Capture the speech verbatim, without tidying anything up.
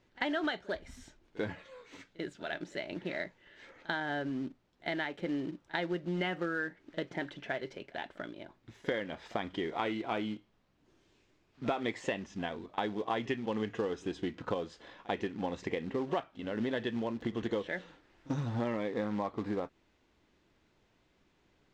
I know my place, is what I'm saying here. Um, and I can, I would never attempt to try to take that from you. Fair enough, thank you. I, I that makes sense now. I, I didn't want to intro us this week because I didn't want us to get into a rut, you know what I mean? I didn't want people to go, sure. Oh, all right, yeah, Mark will do that.